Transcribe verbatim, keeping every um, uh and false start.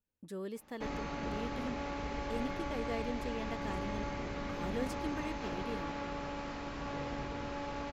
ജോലിസ്ഥലത്തും വീട്ടിലും എനിക്ക് കൈകാര്യം ചെയ്യേണ്ട കാര്യങ്ങൾ ആലോചിക്കുമ്പഴേ പേടിയാവും.